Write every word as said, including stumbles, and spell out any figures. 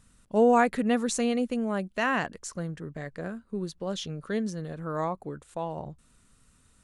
"Oh, I could never say anything like that," exclaimed Rebecca, who was blushing crimson at her awkward fall.